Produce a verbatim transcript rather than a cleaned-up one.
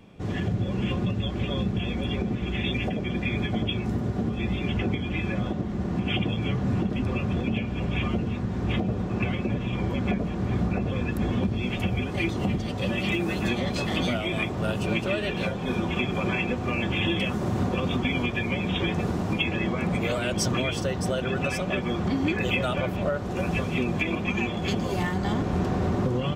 Glad you enjoyed it. We'll add some more states later in the summer, mm-hmm. if not before. Indiana.